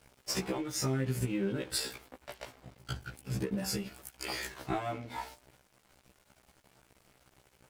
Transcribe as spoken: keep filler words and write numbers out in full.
stick it on the side of the unit. It's a bit messy. Um,